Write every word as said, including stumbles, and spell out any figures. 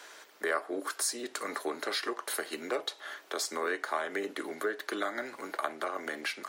Wer hochzieht und runterschluckt, verhindert, dass neue Keime in die Umwelt gelangen und andere Menschen